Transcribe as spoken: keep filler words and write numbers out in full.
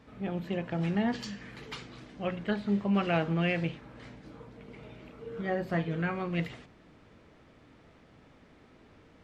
Vamos a ir a caminar. Ahorita son como las nueve. Ya desayunamos, miren.